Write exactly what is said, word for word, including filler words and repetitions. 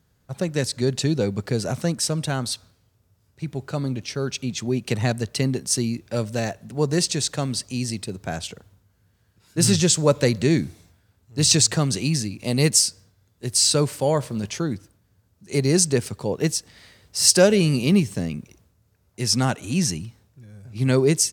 I think that's good too, though, because I think sometimes people coming to church each week can have the tendency of that, well, this just comes easy to the pastor. This mm. is just what they do. This just comes easy, and it's it's so far from the truth. It is difficult. It's studying anything is not easy. Yeah. You know, it's